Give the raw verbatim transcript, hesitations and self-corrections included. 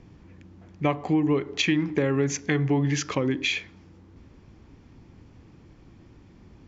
Duku Road, Chin Terrace and Buddhist College